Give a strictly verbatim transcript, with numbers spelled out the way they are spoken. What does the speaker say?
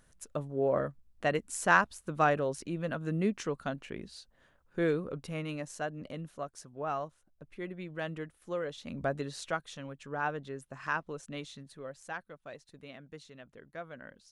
of war that it saps the vitals even of the neutral countries, who, obtaining a sudden influx of wealth, appear to be rendered flourishing by the destruction which ravages the hapless nations who are sacrificed to the ambition of their governors.